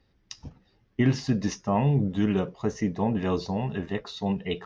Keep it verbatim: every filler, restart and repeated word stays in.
Il se distingue de la précédente version avec son écran.